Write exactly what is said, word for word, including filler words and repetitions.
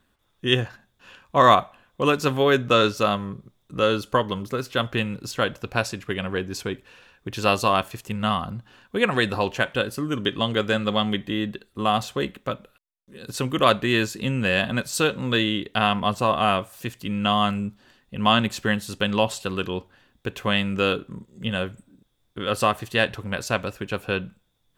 Yeah. All right. Well, let's avoid those um those problems. Let's jump in straight to the passage we're going to read this week, which is Isaiah fifty-nine. We're going to read the whole chapter. It's a little bit longer than the one we did last week, but some good ideas in there. And it's certainly, um, Isaiah fifty-nine, in my own experience, has been lost a little between the, you know, Isaiah fifty-eight talking about Sabbath, which I've heard